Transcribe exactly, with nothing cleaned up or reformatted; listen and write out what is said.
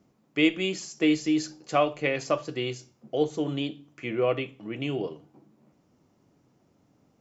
Baby Stacey's childcare subsidies also need periodic renewal.